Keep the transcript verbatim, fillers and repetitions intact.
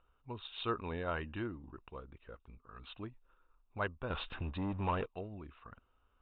"Most certainly I do," replied the Captain earnestly. "My best, indeed my only friend."